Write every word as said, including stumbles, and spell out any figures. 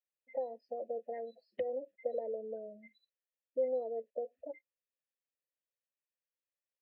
caso de traducciones del alemán, sino de textos